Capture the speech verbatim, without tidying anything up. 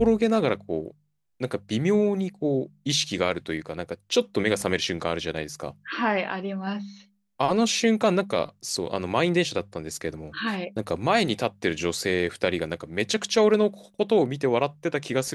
転げながらこう、なんか微妙にこう、意識があるというか、なんかちょっと目が覚める瞬間あるじゃないですか。はい、あります。あの瞬間、なんか、そう、あの、満員電車だったんですけれども、はい。なんか前に立ってる女性二人が、なんかめちゃくちゃ俺のことを見て笑ってた気がする